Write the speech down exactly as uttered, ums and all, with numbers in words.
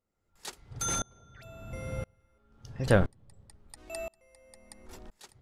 Hết rồi.